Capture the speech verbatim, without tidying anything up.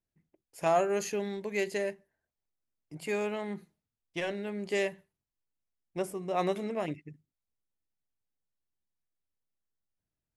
Sarhoşum bu gece. İçiyorum gönlümce. Nasıldı? Anladın değil mi hangisi?